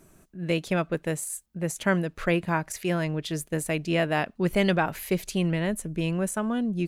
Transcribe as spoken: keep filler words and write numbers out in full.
they came up with this this term, the praecox feeling, which is this idea that within about fifteen minutes of being with someone, you